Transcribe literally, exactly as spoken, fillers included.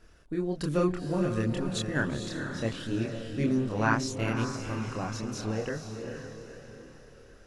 We will devote one of them to experiment, said he, leaving the last standing upon the glass insulator.